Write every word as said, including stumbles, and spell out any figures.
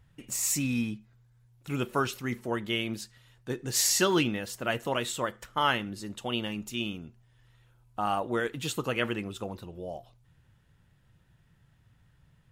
see through the first three, four games the, the silliness that I thought I saw at times in twenty nineteen, uh, where it just looked like everything was going to the wall.